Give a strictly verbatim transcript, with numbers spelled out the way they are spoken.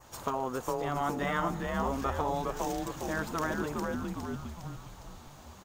Follow this stem on down. Lo and behold, there's the red leaf.